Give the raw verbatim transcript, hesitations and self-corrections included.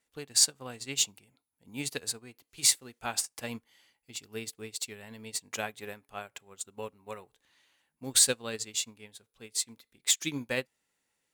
played a civilization game and used it as a way to peacefully pass the time as you laid waste to your enemies and dragged your empire towards the modern world. Most civilization games I've played seem to be extreme bed